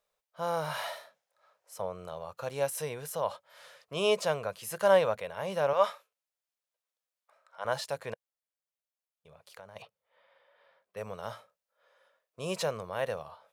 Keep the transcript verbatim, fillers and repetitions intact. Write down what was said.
はあ、そんなわかりやすい嘘、兄ちゃんが気づかないわけないだろ。話したくないは聞かない。でもな、兄ちゃんの前では